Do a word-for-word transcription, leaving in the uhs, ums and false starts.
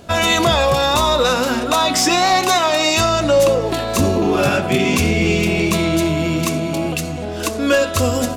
Like say now you know who I be.